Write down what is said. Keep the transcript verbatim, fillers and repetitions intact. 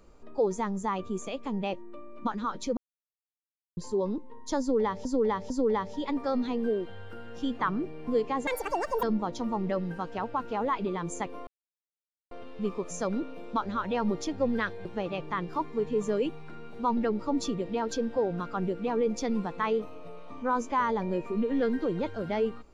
Cổ dàng dài thì sẽ càng đẹp. Bọn họ chưa xuống, cho dù là dù là dù là khi ăn cơm hay ngủ. Khi tắm, người Kazakhstan ôm vào trong vòng đồng và kéo qua kéo lại để làm sạch. Vì cuộc sống, bọn họ đeo một chiếc gông nặng, vẻ đẹp tàn khốc với thế giới. Vòng đồng không chỉ được đeo trên cổ mà còn được đeo lên chân và tay. Rozga là người phụ nữ lớn tuổi nhất ở đây.